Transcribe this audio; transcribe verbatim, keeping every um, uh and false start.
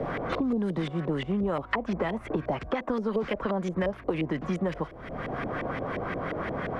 Kimono de judo junior Adidas est à quatorze euros quatre-vingt-dix-neuf au lieu de dix-neuf euros.